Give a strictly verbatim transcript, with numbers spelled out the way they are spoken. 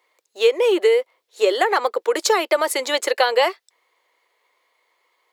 என்ன இது? எல்லாம் நமக்கு பிடிச்ச ஐட்டமா செஞ்சு வச்சிருக்காங்க.